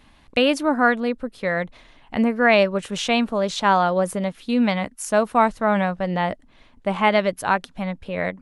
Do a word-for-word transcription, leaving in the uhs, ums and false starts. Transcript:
Spades were hurriedly procured, and the grave, which was shamefully shallow, was in a few minutes so far thrown open that the head of its occupant appeared.